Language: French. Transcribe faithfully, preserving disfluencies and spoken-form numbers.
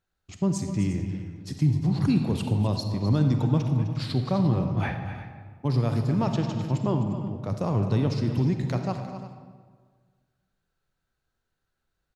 Franchement, c'était c'était une boucherie, quoi, ce combat. C'était vraiment un des combats, je trouvais, les plus choquants. euh. Ouais. Moi, j'aurais arrêté le match, hein, je te dis franchement, au Qatar. D'ailleurs, je suis étonné que Qatar